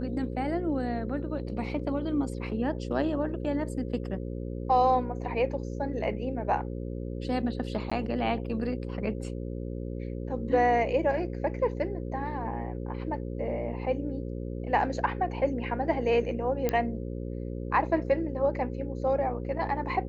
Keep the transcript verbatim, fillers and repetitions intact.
جدا فعلا. وبرضه ب- بحس برضه المسرحيات شويه برضه فيها نفس الفكره. اه، مسرحيات وخصوصا القديمة بقى. شايف ما شافش حاجه، العيال كبرت، الحاجات دي. طب آه، ايه رأيك؟ فاكرة الفيلم بتاع احمد آه، حلمي؟ لا، مش احمد حلمي، حمادة هلال اللي هو بيغني. عارفة الفيلم اللي هو كان فيه مصارع وكده؟ انا بحب